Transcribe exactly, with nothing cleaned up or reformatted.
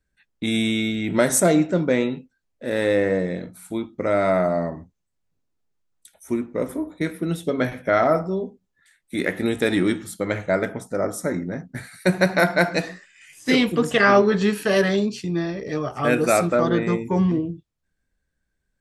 E, mas saí também, é, fui para fui para foi porque fui no supermercado, que aqui no interior ir para o supermercado é considerado sair, né? Eu Sim, fui no porque é algo supermercado. diferente, né? É algo assim fora do Exatamente. comum.